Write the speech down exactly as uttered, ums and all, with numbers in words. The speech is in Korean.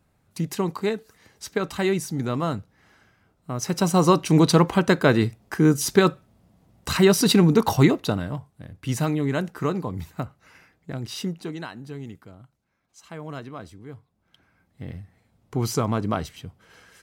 뒤트렁크에 스페어 타이어 있습니다만 어, 새 차 사서 중고차로 팔 때까지 그 스페어 타이어 쓰시는 분들 거의 없잖아요. 네, 비상용이란 그런 겁니다. 그냥 심적인 안정이니까 사용을 하지 마시고요. 예, 부부싸움 하지 마십시오.